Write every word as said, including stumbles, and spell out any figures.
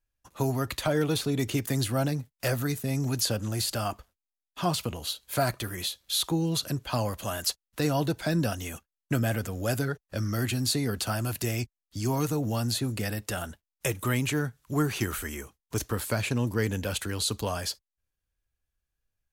who work tirelessly to keep things running, everything would suddenly stop. Hospitals, factories, schools, and power plants, they all depend on you. No matter the weather, emergency, or time of day, you're the ones who get it done. At Grainger, we're here for you with professional-grade industrial supplies.